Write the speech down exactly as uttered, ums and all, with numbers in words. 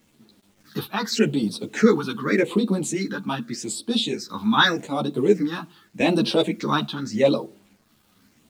If extra beats occur with a greater frequency that might be suspicious of mild cardiac arrhythmia, then the traffic light turns yellow.